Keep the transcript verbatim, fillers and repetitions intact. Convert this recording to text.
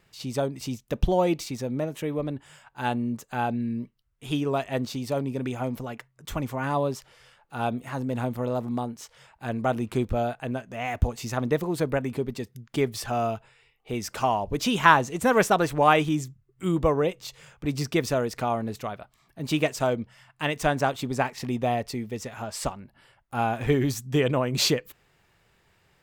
she's only, she's deployed. She's a military woman, and um, he le- and she's only going to be home for like twenty-four hours. Um, hasn't been home for eleven months, and Bradley Cooper, and at the airport, she's having difficulty. So Bradley Cooper just gives her his car, which he has. It's never established why he's uber rich, but he just gives her his car and his driver. And she gets home, and it turns out she was actually there to visit her son, uh, who's the annoying ship.